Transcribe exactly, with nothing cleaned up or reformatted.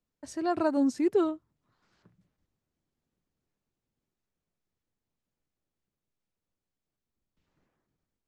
Hacer al ratoncito.